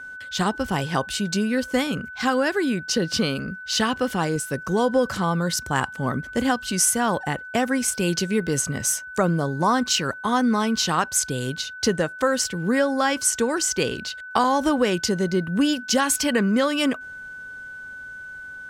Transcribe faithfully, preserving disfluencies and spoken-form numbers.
Shopify helps you do your thing, however you cha-ching. Shopify is the global commerce platform that helps you sell at every stage of your business. From the launch your online shop stage to the first real-life store stage, all the way to the did we just hit a million